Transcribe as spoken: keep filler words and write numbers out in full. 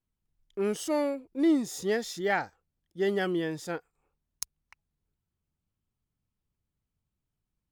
nson ne nsia hyia a yɛnya mmiɛnsa.